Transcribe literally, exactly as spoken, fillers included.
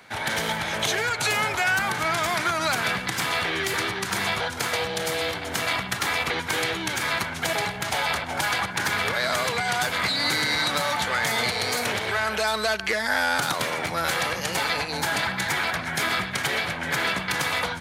That girl.